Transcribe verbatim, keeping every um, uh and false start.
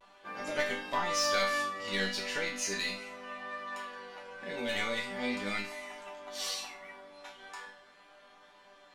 And then I could buy stuff here. It's a trade city. Hey, Winnie, how you doing?